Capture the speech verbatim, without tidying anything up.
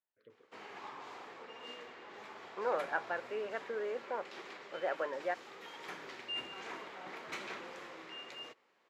No, aparte deja tú de eso. O sea, bueno, ya